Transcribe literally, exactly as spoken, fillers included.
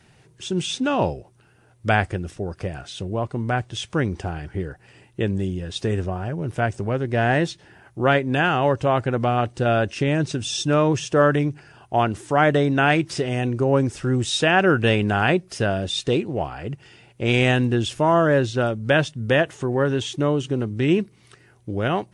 some snow back in the forecast. So welcome back to springtime here in the uh, state of Iowa. In fact, the weather guys right now are talking about a uh, chance of snow starting on Friday night and going through Saturday night uh, statewide. And as far as uh, best bet for where this snow is going to be, well,